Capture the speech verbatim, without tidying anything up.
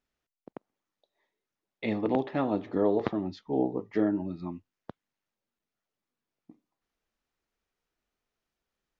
A little college girl from a school of journalism.